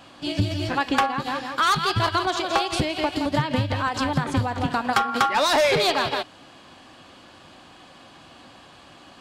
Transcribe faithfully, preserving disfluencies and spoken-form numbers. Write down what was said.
आपके करकमों से एक सौ एक पति मुद्राएं भेंट आजीवन आशीर्वाद की कामना करूंगी। सुनिएगा।